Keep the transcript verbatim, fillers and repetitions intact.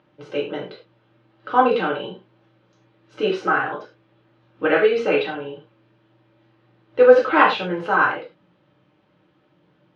statement. Call me Tony. Steve smiled. Whatever you say, Tony. There was a crash from inside.